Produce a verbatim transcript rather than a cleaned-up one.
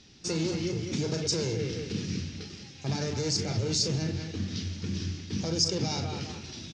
से ये बच्चे हमारे देश का भविष्य हैं। और इसके बाद